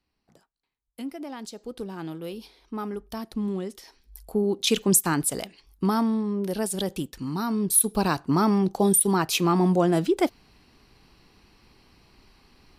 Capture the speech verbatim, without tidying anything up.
Încă de la începutul anului m-am luptat mult cu circumstanțele. M-am răzvrătit, m-am supărat, m-am consumat și m-am îmbolnăvit